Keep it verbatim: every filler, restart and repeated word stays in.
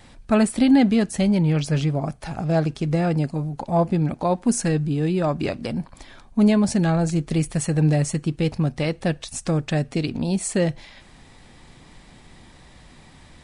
Palestrina je bio cenjen još za života, a veliki deo njegovog obimnog opusa je bio i objavljen. U njemu se nalazi trista sedamdeset pet moteta, sto četiri mise,